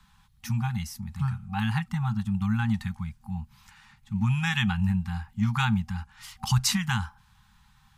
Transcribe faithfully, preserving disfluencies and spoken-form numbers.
중간에 있습니다. 그러니까 음. 말할 때마다 좀 논란이 되고 있고 좀 문매를 맞는다, 유감이다, 거칠다